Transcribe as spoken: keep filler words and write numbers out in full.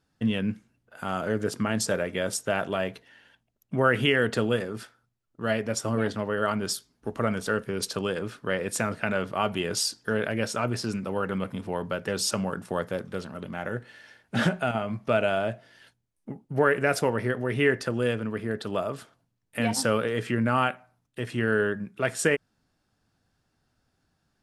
opinion, uh, or this mindset, I guess, that like we're here to live, right? That's the whole Yeah. reason why we're on this, we're put on this earth is to live, right? It sounds kind of obvious, or I guess obvious isn't the word I'm looking for, but there's some word for it that doesn't really matter. Um, but uh, we're that's what we're here. We're here to live and we're here to love. And Yeah. so if you're not, if you're like, say,